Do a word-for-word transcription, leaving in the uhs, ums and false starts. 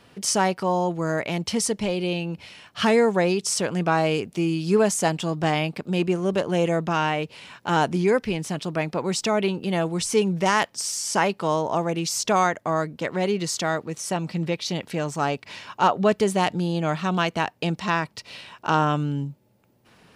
cycle. We're anticipating higher rates, certainly by the U S Central Bank, maybe a little bit later by uh, the European Central Bank. But we're starting, you know, we're seeing that cycle already start or get ready to start with some conviction, it feels like. Uh, what does that mean, or how might that impact um,